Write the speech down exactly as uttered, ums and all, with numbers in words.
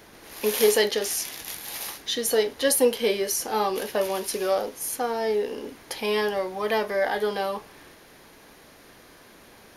in case I just, she's like, just in case, um, if I want to go outside and tan or whatever, I don't know.